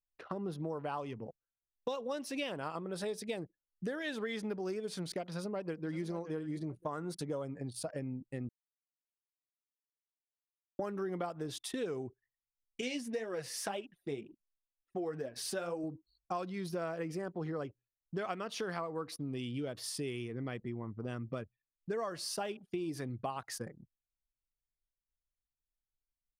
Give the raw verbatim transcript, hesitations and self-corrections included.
becomes more valuable. But once again, I'm going to say this again, there is reason to believe there's some skepticism, right? They're, they're using they're using funds to go and and and, and wondering about this too. Is there a site fee for this? So I'll use uh, an example here. Like there, I'm not sure how it works in the U F C, and there might be one for them, but there are site fees in boxing.